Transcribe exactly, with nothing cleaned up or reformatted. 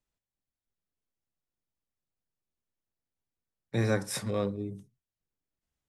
Exactement, oui.